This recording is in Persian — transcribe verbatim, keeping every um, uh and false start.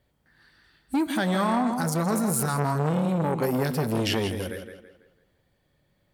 این پیام از لحاظ زمانی موقعیت ویژه‌ای داره.